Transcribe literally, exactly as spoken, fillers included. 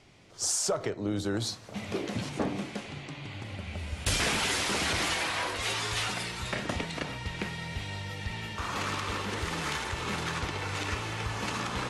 Suck it, losers.